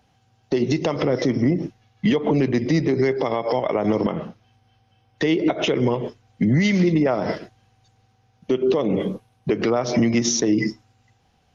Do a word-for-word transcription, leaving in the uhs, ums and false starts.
tey ji température bi yokku na de dix degrés par rapport à la normale tey actuellement huit milliards de tonnes de glace ñu ngi sey